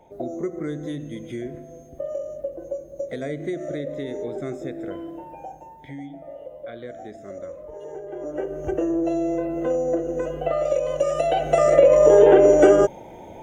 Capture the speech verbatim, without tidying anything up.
aux propriétés de Dieu. Elle a été prêtée aux ancêtres, puis à leurs descendants.